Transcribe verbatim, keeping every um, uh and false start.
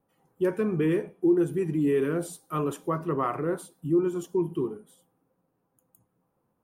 Hi ha també unes vidrieres en les quatre barres i unes escultures.